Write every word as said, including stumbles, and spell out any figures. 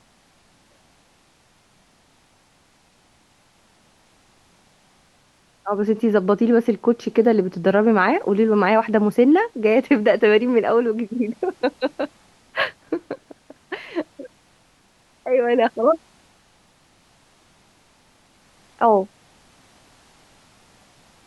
اه بس انتي ظبطي لي بس الكوتش كده اللي بتتدربي معاه، قولي له معايا واحده مسنه جايه تبدا تمارين من اول وجديد. ايوه لا خلاص. اه